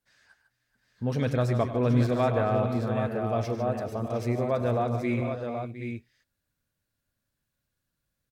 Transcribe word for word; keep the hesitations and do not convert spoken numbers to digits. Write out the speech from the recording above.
Môžeme teraz iba polemizovať a nejak uvažovať a fantazírovať, ale ak vy